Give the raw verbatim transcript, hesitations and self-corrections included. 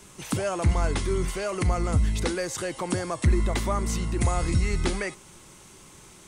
Faire la mal de faire le malin, je te laisserai quand même appeler ta femme si t'es marié, ton mec.